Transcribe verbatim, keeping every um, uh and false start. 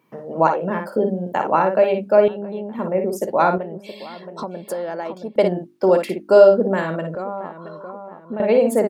ไวมากขึ้นแต่ว่าก็ก็ยิ่งทำให้รู้สึกว่ามันพอมันเจออะไรที่เป็นตัวทริกเกอร์ขึ้นมามันก็มันก็ยังเซน